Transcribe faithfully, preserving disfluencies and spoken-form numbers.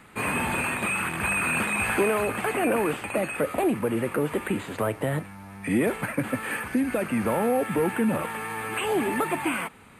You know, I got no respect for anybody that goes to pieces like that. Yep. Seems like he's all broken up. Hey, look at that.